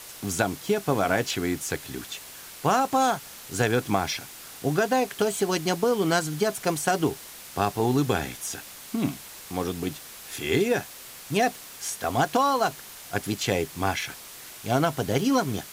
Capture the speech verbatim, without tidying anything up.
В замке поворачивается ключ. «Папа!» — зовет Маша. «Угадай, кто сегодня был у нас в детском саду?» Папа улыбается. «Хм, может быть, фея?» «Нет, стоматолог!» — отвечает Маша. «И она подарила мне